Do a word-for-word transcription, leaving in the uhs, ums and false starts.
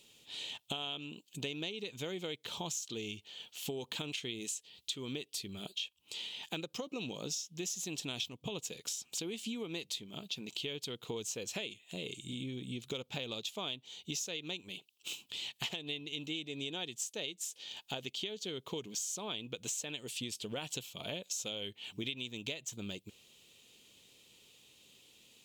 Um, they made it very, very costly for countries to emit too much. And the problem was, this is international politics. So if you emit too much and the Kyoto Accord says, hey, hey, you, you've got to pay a large fine, you say, make me. And in, indeed, in the United States, uh, the Kyoto Accord was signed, but the Senate refused to ratify it. So we didn't even get to the make me.